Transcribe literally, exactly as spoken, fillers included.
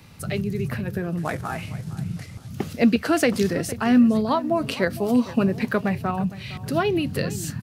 I need to be connected on Wi-Fi. And because I do this, I am a lot more careful when I pick up my phone. Do I need this?